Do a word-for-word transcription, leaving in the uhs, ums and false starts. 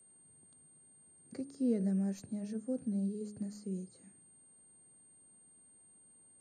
какие домашние животные есть на свете